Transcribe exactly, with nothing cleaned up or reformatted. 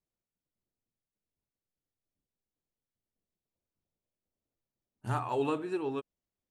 Ha olabilir olabilir.